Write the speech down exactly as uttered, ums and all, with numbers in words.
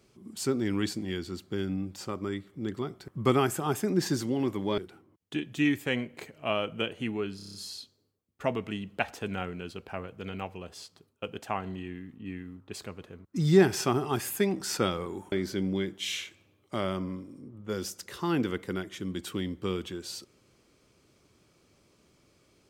certainly in recent years, has been sadly neglected. But I, th- I think this is one of the ways. Do, do you think uh, that he was probably better known as a poet than a novelist at the time you you discovered him? Yes, I, I think so. Ways in which um, there's kind of a connection between Burgess